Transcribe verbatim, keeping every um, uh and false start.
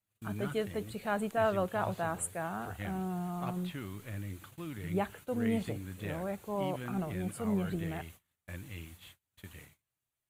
A teď, je, teď přichází ta velká otázka, um, jak to měřit, jo? Jako, ano, něco měříme.